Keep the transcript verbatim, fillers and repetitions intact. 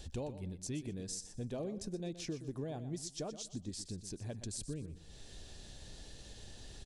The dog, in its eagerness, and owing to the nature of the ground, misjudged the distance it had to spring.